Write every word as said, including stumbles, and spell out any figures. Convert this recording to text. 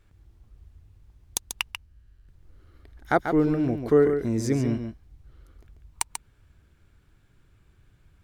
Apple no mu kor ndze mu.